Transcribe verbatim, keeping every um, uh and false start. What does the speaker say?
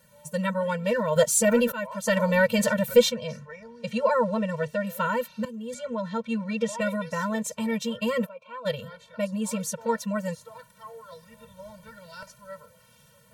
is the number one mineral that seventy-five percent of Americans are deficient in. If you are a woman over thirty-five, magnesium will help you rediscover balance, energy, and vitality. Magnesium supports more than